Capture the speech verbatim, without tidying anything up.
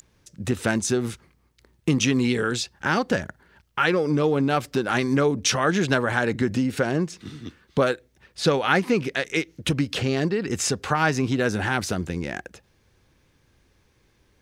defensive engineers out there. I don't know enough that I know Chargers never had a good defense, mm-hmm. but so I think it, to be candid, it's surprising he doesn't have something yet.